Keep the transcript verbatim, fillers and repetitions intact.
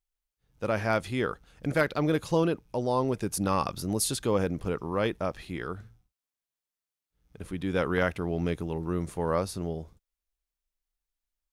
that I have here. In fact, I'm going to clone it along with its knobs, and let's just go ahead and put it right up here. And if we do that, Reactor will make a little room for us, and we'll